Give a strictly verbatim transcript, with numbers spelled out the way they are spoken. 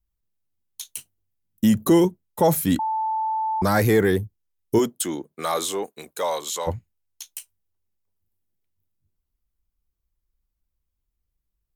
Iko kọfị n'ahịrị otu n'azụ nke ọzọ.